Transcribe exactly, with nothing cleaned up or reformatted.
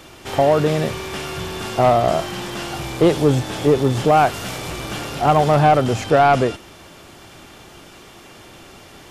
part in it. Uh, it was it was like, I don't know how to describe it.